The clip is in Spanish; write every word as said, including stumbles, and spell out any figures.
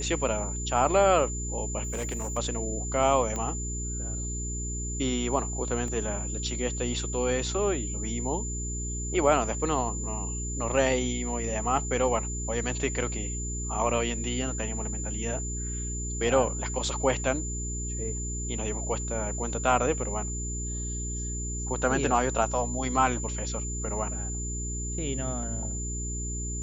para charlar o para esperar que nos pasen a buscar o demás. Claro. Y bueno, justamente la, la chica esta hizo todo eso y lo vimos. Y bueno, después nos no, no reímos y demás, pero bueno, obviamente creo que ahora hoy en día no teníamos la mentalidad, pero claro, las cosas cuestan. Sí. Y nos dimos cuenta, cuenta tarde, pero bueno. Justamente sí, nos había tratado muy mal el profesor, pero bueno. Claro. Sí, no, no.